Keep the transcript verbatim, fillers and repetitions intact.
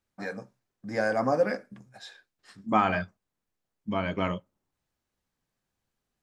¿no? Día de la madre, pues, Vale, vale, claro.